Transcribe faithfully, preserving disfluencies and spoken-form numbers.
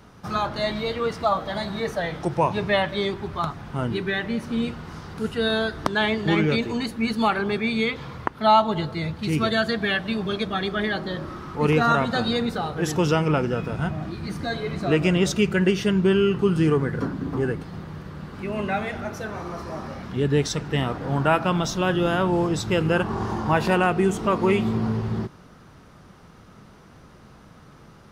आते हैं ये जो इसका होता है ना ये साइड ये बैटरी है कुपा हाँ ये बैटरी इसकी कुछ नाइनटीन उन्नीस बीस मॉडल में भी ये खराब हो जाते हैं किस वजह से बैटरी उबल के पानी बाहर आते हैं और ये अभी तक ये भी साफ है इसको जंग लग जाता है इसका ये भी साफ लेकिन इसकी कंडीशन बिल्कुल जीरो मीटर ये देखिए ये होंडा में अक्सर मसला है ये देख सकते हैं आप होंडा का मसला जो है वो इसके अंदर माशाल्लाह अभी उसका कोई